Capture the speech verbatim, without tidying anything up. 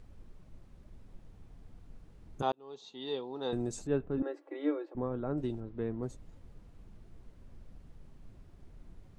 Ah, no, sí, de una. En estos días pues me escribo, estamos hablando y nos vemos.